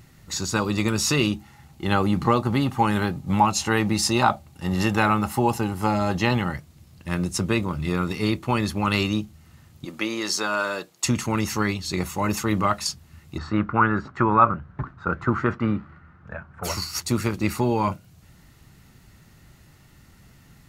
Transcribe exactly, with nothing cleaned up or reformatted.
So that what you're going to see, you know, you broke a B point at monster A B C up, and you did that on the fourth of uh, January, and it's a big one. You know, the A point is one eighty, your B is uh, two twenty-three, so you get forty-three bucks. Your C point is two eleven, so two fifty, yeah, four. two fifty-four.